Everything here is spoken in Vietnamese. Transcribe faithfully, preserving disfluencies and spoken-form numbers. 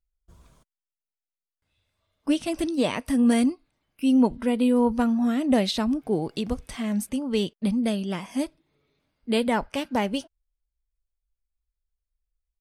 Quý khán thính giả thân mến, chuyên mục Radio Văn hóa Đời Sống của Epoch Times tiếng Việt đến đây là hết. Để đọc các bài viết